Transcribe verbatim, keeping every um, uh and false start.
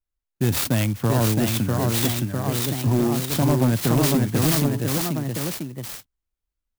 this thing for our listeners, who some of them, if they're listening to this,